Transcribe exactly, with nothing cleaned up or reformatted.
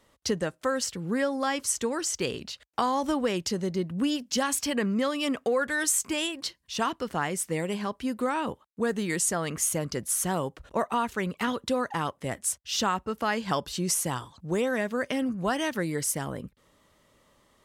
to the first real-life store stage, all the way to the did we just hit a million orders stage. Shopify's there to help you grow. Whether you're selling scented soap or offering outdoor outfits, Shopify helps you sell. Wherever and whatever you're selling.